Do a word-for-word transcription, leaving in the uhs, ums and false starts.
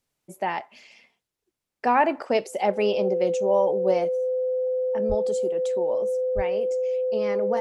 is that God equips every individual with a multitude of tools, right? And what